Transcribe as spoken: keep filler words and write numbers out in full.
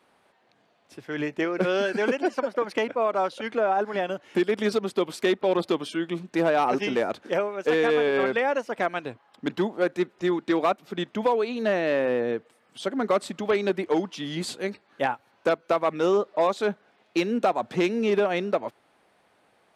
Selvfølgelig. Det er jo, noget, det er jo lidt ligesom at stå på skateboard og cykle og alt muligt andet. Det er lidt ligesom at stå på skateboard og stå på cykel. Det har jeg aldrig Præcis. lært. Ja, jo, så kan man, når man lærer det, så kan man det. Men du, det, det, er jo, det er jo ret, fordi du var jo en af, så kan man godt sige, du var en af de O G's, ikke? Ja. Der, der var med også, inden der var penge i det, og inden der var